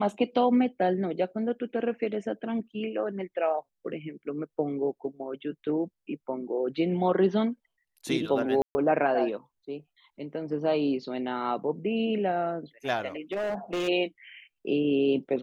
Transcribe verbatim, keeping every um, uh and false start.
Más que todo metal, no, ya cuando tú te refieres a tranquilo en el trabajo, por ejemplo, me pongo como YouTube y pongo Jim Morrison Sí, y yo pongo también. la radio, ¿sí? Entonces ahí suena Bob Dylan, suena Claro. Janis Joplin y pues